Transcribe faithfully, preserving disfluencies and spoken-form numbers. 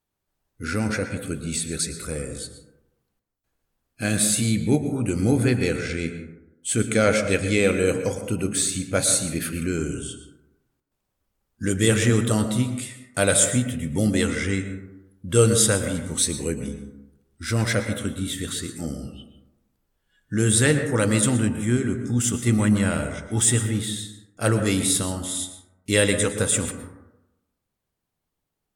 Jean chapitre dix, verset treize. Ainsi, beaucoup de mauvais bergers se cachent derrière leur orthodoxie passive et frileuse. Le berger authentique, à la suite du bon berger, donne sa vie pour ses brebis. Jean chapitre dix, verset onze. Le zèle pour la maison de Dieu le pousse au témoignage, au service, à l'obéissance et à l'exhortation.